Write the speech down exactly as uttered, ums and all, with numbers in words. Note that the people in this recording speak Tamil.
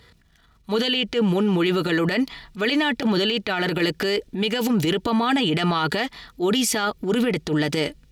முதலீட்டு முன்மொழிவுகளுடன் வெளிநாட்டு முதலீட்டாளர்களுக்கு மிகவும் விருப்பமான இடமாக ஒடிசா உருவெடுத்துள்ளது.